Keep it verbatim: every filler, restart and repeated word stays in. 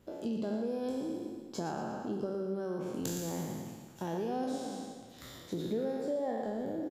Y también, chao. Y con un nuevo final. Adiós. Suscríbanse al canal.